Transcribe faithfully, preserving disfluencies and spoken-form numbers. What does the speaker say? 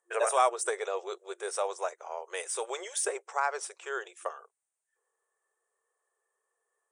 That's what I was thinking of with, with this. I was like, oh, man. So when you say private security firm,